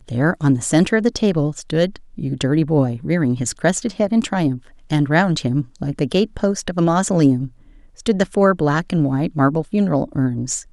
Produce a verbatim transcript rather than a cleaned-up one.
There on the center of the table stood You Dirty Boy, rearing his crested head in triumph, and round him, like the gatepost of a mausoleum, stood the four black and white marble funeral urns.